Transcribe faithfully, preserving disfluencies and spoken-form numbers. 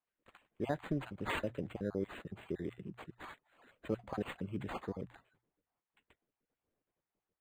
The actions of the second generates infuriated Zeus, so as punishment he destroyed them.